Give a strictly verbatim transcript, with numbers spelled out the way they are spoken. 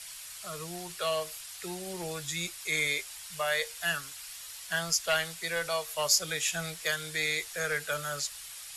root of two rho g A by m. Hence time period of oscillation can be written as